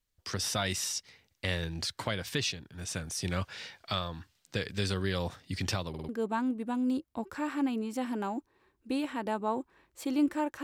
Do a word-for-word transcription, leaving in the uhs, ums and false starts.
precise and quite efficient in a sense, you know. Um, there, there's a real, you can tell that. गोबां बिबांनि अखा हानायनि जाहोनाव बे हादाबाव सिलिंखार